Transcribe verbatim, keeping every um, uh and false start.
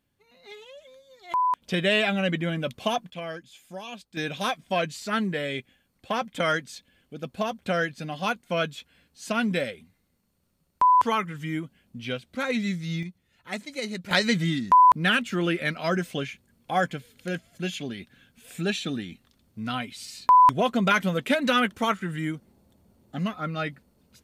Today I'm going to be doing the Pop-Tarts Frosted Hot Fudge Sundae. Pop-Tarts with the Pop-Tarts and a Hot Fudge Sundae. Product review, just privacy. I think I said privacy. Naturally and artificially, artificially, artificially nice. Welcome back to another Ken Dominick product review. I'm not, I'm like